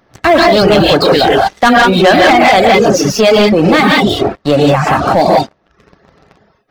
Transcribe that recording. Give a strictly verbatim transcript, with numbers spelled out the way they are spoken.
二十六年过去了，当局仍然在类似期间对难题严加管控。